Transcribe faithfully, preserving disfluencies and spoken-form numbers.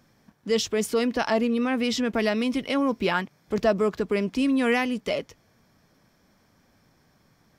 Dhe shpresojmë të arrijmë një marrëveshje me Parlamentin Evropian për ta bërë këtë premtim një realitet.